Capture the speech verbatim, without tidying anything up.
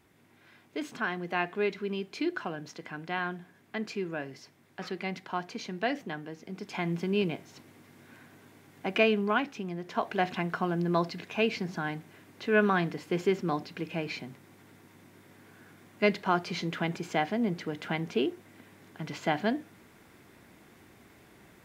This time with our grid we need two columns to come down and two rows, as we're going to partition both numbers into tens and units. Again, writing in the top left hand column the multiplication sign to remind us this is multiplication. We're going to partition twenty-seven into a twenty and a seven,